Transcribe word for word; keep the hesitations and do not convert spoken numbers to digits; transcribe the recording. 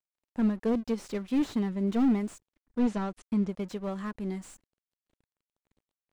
from a good distribution of enjoyments results individual happiness.